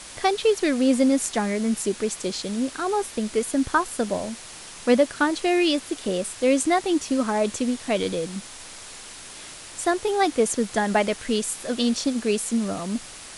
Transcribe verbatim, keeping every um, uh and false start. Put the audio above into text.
Countries where reason is stronger than superstition, we almost think this impossible. Where the contrary is the case, there is nothing too hard to be credited. Something like this was done by the priests of ancient Greece and Rome,